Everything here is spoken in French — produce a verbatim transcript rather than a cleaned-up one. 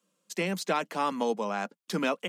Stamps dot com mobile app to mail